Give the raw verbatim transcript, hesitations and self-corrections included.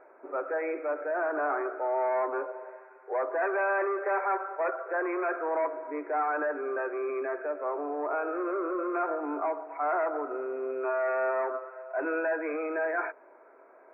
فكيف كان عقاب وكذلك حقت كلمة ربك على الذين كفروا أنهم أصحاب النار الذين يحبون